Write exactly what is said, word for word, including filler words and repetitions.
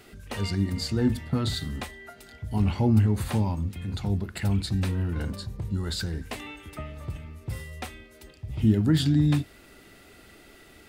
as an enslaved person on Home Hill Farm in Talbot County, Maryland, U S A. He originally